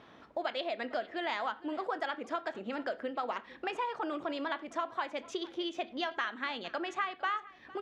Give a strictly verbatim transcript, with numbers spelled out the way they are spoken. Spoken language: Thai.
อุบัติเหตุมันเกิดขึ้นแล้วอ่ะมึงก็ควรจะรับผิดชอบกับสิ่งที่มันเกิดขึ้นปะวะไม่ใช่คนนู้นคนนี้มารับผิดชอบคอยเช็ดชี้ขี้เช็ดเยี่ยวตามให้อย่างเงี้ยก็ไม่ใช่ปะ